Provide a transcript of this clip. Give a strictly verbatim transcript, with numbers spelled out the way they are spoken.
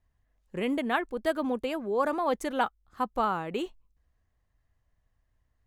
ரெண்டு நாள் புத்தக மூட்டைய ஓரமா வச்சிரலாம். அப்பாடி.